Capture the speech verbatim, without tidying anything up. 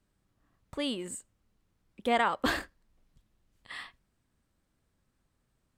Please, get up.